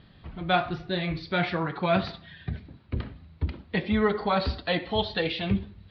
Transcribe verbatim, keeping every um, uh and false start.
about this thing, special request. If you request a pull station